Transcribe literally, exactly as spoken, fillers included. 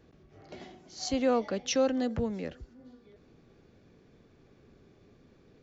серега черный бумер